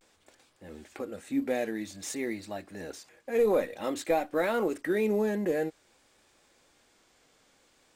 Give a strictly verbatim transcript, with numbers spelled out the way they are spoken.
and putting a few batteries in series like this. Anyway, I'm Scott Brown with Green Wind, and